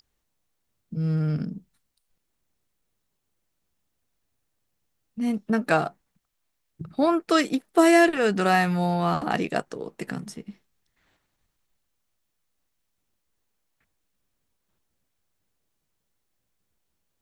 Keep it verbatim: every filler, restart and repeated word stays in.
うん。ね、なんか、ほんといっぱいあるドラえもんはありがとうって感じ。